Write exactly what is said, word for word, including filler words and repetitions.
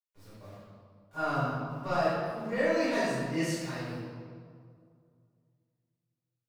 Um, but rarely has this kind of